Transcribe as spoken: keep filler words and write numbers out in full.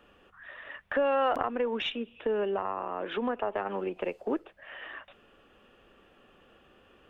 că am reușit la jumătatea anului trecut